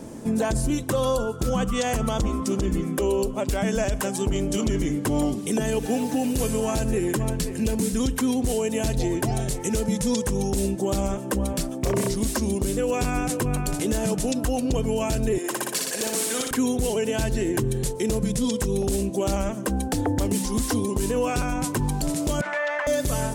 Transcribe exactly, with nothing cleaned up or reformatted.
That sweet love, what you am I mean to me mingo? I try life and so mean to me mingo. In a yo pum pum when me one day, and then we do two more in your jet. And I be two two unkwa, I be true true me ne wa. In a yo pum pum when me one day, and then we do two more in your jet. And I be two two unkwa, I be true true me ne wa.